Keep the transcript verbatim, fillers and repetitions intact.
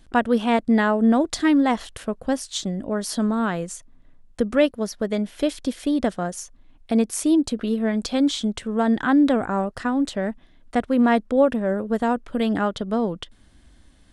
But we had now no time left for question or surmise. The brig was within fifty feet of us, and it seemed to be her intention to run under our counter, that we might board her without putting out a boat.